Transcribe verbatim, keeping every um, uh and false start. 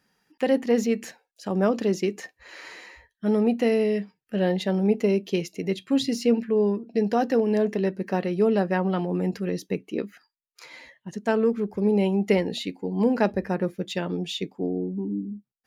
retrezit sau mi-au trezit anumite răni și anumite chestii. Deci, pur și simplu, din toate uneltele pe care eu le aveam la momentul respectiv, atâta lucru cu mine intens și cu munca pe care o făceam și cu